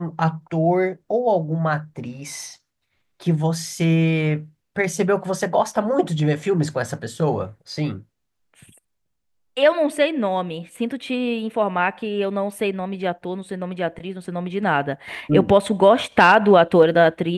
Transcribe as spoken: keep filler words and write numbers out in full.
um ator ou alguma atriz que você percebeu que você gosta muito de ver filmes com essa pessoa? Sim. Eu não sei nome. Sinto te informar que eu não sei nome de ator, não sei nome de atriz, não sei nome de nada. Eu Hum. posso gostar do ator e da atriz